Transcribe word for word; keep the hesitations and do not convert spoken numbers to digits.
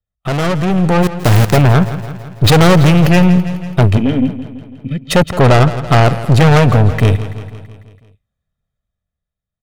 ᱟᱞᱟᱩᱫᱫᱤᱱ ᱫᱚᱭ ᱛᱟᱦᱮᱸ ᱠᱟᱱᱟ ᱡᱟᱞᱟᱞᱩᱫᱫᱤᱱ ᱨᱮᱱ ᱟᱸᱜᱤᱨᱟᱱ ᱵᱷᱟᱪᱪᱟᱹᱛ ᱠᱚᱲᱟ ᱟᱨ ᱡᱟᱶᱟᱭ ᱜᱚᱢᱠᱮ।